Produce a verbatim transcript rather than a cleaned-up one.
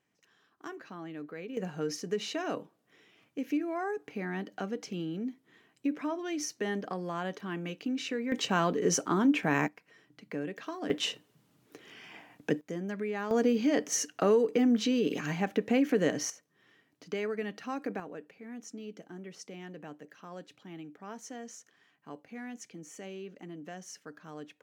I'm Colleen O'Grady, the host of the show. If you are a parent of a teen, you probably spend a lot of time making sure your child is on track to go to college. But then the reality hits. O M G, I have to pay for this. Today we're going to talk about what parents need to understand about the college planning process, how parents can save and invest for college